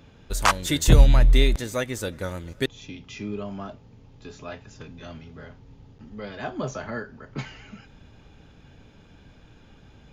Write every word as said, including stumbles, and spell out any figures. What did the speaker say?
She chewed on my dick just like it's a gummy. She chewed on my just like it's a gummy, bro. Bro, that must have hurt, bro.